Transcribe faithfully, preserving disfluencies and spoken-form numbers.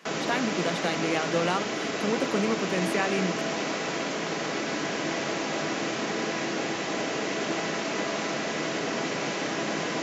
שתיים נקודה שתיים מיליארד דולר, כמות הקונים הפוטנציאליים